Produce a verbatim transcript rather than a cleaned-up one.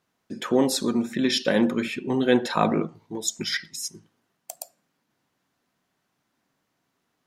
Betons wurden viele Steinbrüche unrentabel und mussten schließen.